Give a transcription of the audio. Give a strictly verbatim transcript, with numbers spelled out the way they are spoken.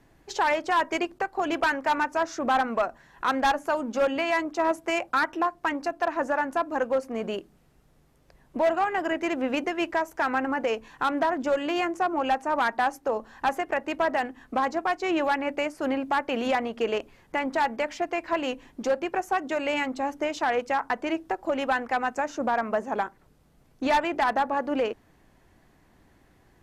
शाळेच्या अतिरिक्त खोली बांधकामाचा शुभारंभ आमदार सौ जोल्ले यांच्या हस्ते आठ लाख पंच्याहत्तर हजारांचा भरघोस निधी। बोरगाव नगरीतील विविध विकास कामांमध्ये आमदार जोल्ले यांचा मोलाचा वाटा असतो असे प्रतिपादन भाजपाचे युवा नेते सुनील पाटील यांनी केले। त्यांच्या अध्यक्षतेखाली ज्योतिप्रसाद जोल्ले यांच्या हस्ते शाळेच्या अतिरिक्त खोली बांधकामाचा शुभारंभ झाला। यावेळी दादा भादुले